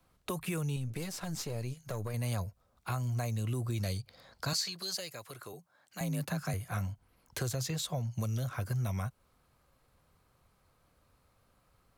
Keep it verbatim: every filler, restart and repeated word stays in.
टकिअ'नि बे सानसेयारि दावबायनायाव आं नायनो लुगैनाय गासैबो जायगाफोरखौ नायनो थाखाय आं थोजासे सम मोन्नो हागोन नामा?